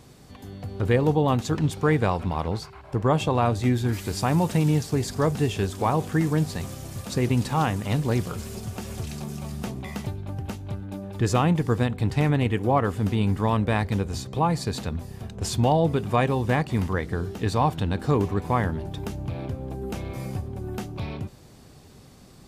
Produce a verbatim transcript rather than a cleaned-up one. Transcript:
Available on certain spray valve models, the brush allows users to simultaneously scrub dishes while pre-rinsing, saving time and labor. Designed to prevent contaminated water from being drawn back into the supply system, the small but vital vacuum breaker is often a code requirement.